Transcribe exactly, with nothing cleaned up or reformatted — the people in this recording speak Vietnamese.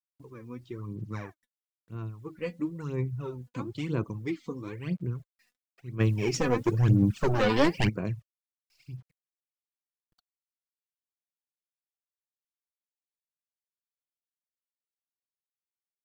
bảo vệ môi trường và à, vứt rác đúng nơi hơn, thậm chí là còn biết phân loại rác nữa. Thì mày nghĩ sao về tình hình phân loại rác hiện tại?